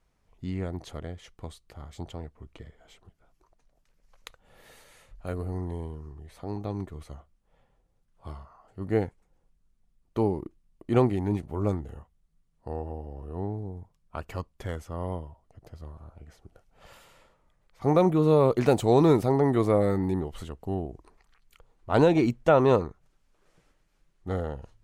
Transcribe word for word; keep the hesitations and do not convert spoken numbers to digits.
이한철의 슈퍼스타 신청해 볼게 하십니다. 아이고 형님, 상담교사. 아, 요게 또 이런 게 있는지 몰랐네요. 어, 요, 아, 곁에서, 곁에서, 아, 알겠습니다. 상담교사, 일단 저는 상담교사님이 없으셨고, 만약에 있다면, 네,